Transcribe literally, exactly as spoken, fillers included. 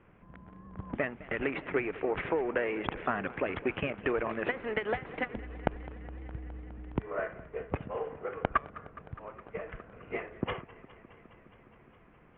Been at least three or four full days to find a place. We can't do it on this. Listen, did last time.